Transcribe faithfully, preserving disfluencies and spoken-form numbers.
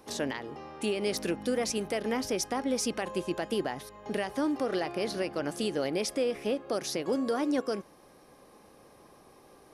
personal. Tiene estructuras internas estables y participativas, razón por la que es reconocido en este eje por segundo año con